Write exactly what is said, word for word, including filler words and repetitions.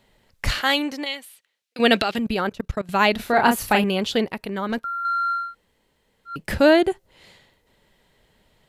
kindness. They went above and beyond to provide for us financially and economically. We could.